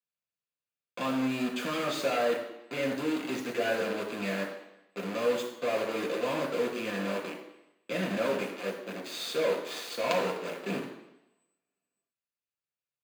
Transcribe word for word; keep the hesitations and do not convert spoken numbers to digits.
On the Toronto side, VanVleet is the guy that I'm looking at the most, probably, along with O G Anunoby. Anunoby has been so solid lately.